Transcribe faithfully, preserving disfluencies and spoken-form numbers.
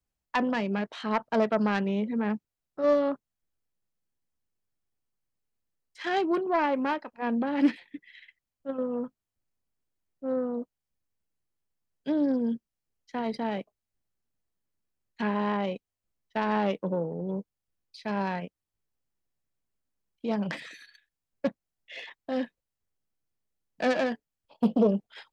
อันใหม่มาพับอะไรประมาณนี้ใช่ไหมเออใช่วุ่นวายมากกับงานบ้านเออเอออืมใช่ๆใช่ใช่โอ้โฮใช่เที่ยงเออเออๆโอ้โฮ